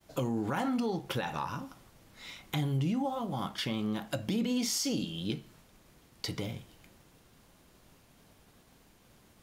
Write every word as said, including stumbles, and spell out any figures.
Randall Clever, and you are watching B B C Today.